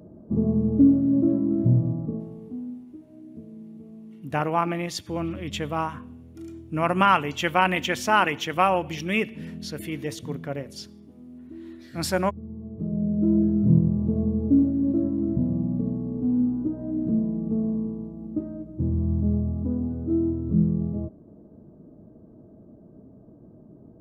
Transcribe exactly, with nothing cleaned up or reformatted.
Dar oamenii spun, e ceva normal, e ceva necesar, e ceva obișnuit să fii descurcăreț. Însă nu.